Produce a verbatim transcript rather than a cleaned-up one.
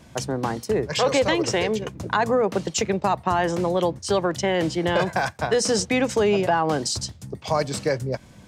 That's been mine, too. Actually, okay, thanks, Sam. I grew up with the chicken pot pies and the little silver tins, you know? This is beautifully balanced. The pie just gave me a